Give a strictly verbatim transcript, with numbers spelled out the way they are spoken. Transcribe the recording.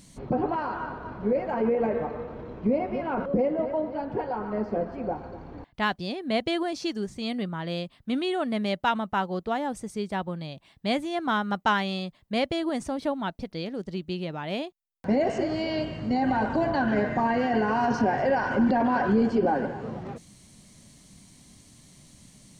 ပထမရွေးတာရွေးလိုက်ပါရွေးပြီးတော့ဘယ်လိုပုံစံထွက်လာမလဲဆိုတာကြည့်ပါဒါပြင်မဲပေးခွင့်ရှိသူစီးရင်တွေမှာလည်းမိမိတို့နာမည်ပါမပါကိုတွားရောက်စစ်ဆေးကြဖို့နဲ့မဲစည်းရင်မှာမပါရင်မဲပေးခွင့်ဆုံးရှုံးမှာဖြစ်တယ်လို့သတိပေးခဲ့ပါတယ်မဲစည်းရင်ထဲမှာကိုယ့်နာမည်ပါရဲ့လားဆိုတာအဲ့ဒါအင်တာမအရေးကြီးပါလေ